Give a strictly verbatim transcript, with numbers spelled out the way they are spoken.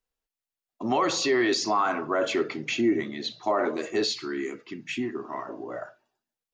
A more serious line of retro computing is part of the history of computer hardware.